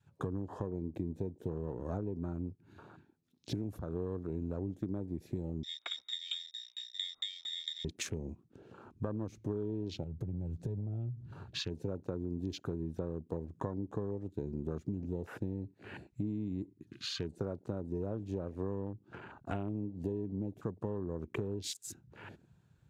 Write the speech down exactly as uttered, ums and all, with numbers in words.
con un joven quinteto alemán triunfador en la última edición. Hecho. Vamos pues al primer tema. Se trata de un disco editado por Concord en dos mil doce y se trata de Al Jarreau and the Metropole Orchestra